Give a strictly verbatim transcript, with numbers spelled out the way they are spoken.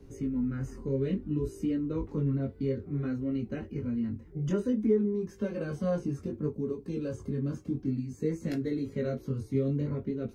muchísimo más joven, luciendo con una piel más bonita y radiante. Yo soy piel mixta grasa, así es que procuro que las cremas que utilice sean de ligera absorción, de rápida absorción.